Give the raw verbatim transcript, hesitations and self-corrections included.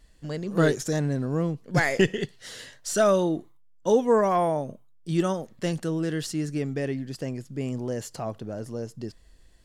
Money, right? Standing in the room, right? So overall, you don't think the literacy is getting better. You just think it's being less talked about. It's less dis-